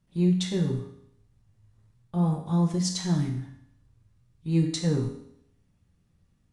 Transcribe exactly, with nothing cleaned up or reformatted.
You too. Oh, all this time. You too.